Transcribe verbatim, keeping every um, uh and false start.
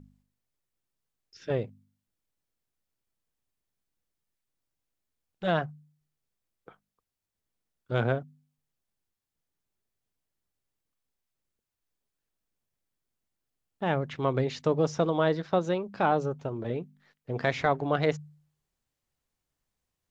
Sei. Ah, aham. É, ultimamente estou gostando mais de fazer em casa também. Tem que achar alguma receita.